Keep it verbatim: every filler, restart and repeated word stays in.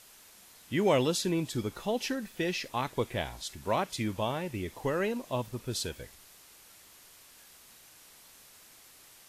You are listening to the Cultured Fish Aquacast, brought to you by the Aquarium of the Pacific.